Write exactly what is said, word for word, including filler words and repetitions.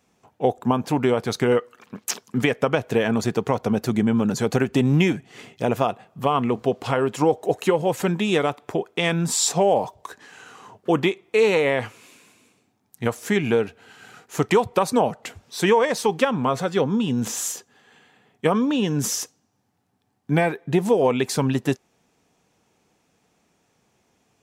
Och man trodde ju att jag skulle veta bättre än att sitta och prata med tuggen i munnen. Så jag tar ut det nu i alla fall. Vanlo på Pirate Rock. Och jag har funderat på en sak. Och det är... Jag fyller fyrtioåtta snart. Så jag är så gammal så att jag minns... Jag minns när det var liksom lite